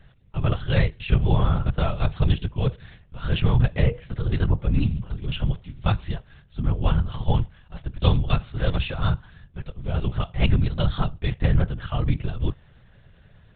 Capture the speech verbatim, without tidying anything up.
אבל אחרי שבוע אתה רץ חמש דקות, ואחרי שבוע ב-X אתה רצית בפנים, אז יש לך מוטיבציה. זאת אומרת, וואלה, נכון, אז אתה פתאום רץ רבע שעה, ואז הוא אומר, היי, גם ירדה לך בטן, ואתה בכלל בהתלהבות.